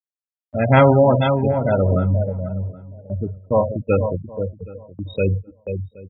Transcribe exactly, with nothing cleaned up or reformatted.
I have one, I have one, I have one, I have one. I have one. I have one. I have one. I have one. I have one. I have one.